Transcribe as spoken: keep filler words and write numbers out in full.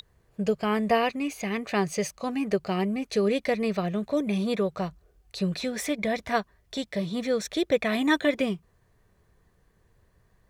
दुकानदार ने San Francisco में दुकान में चोरी करने वालों को नहीं रोका क्योंकि उसे डर था कि कहीं वे उसकी पिटाई न कर दें।